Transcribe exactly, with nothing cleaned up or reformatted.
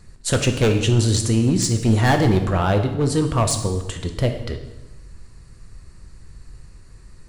Such occasions as these, if he had any pride, it was impossible to detect it.